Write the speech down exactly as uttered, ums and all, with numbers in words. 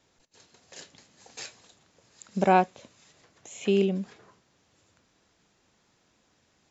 брат фильм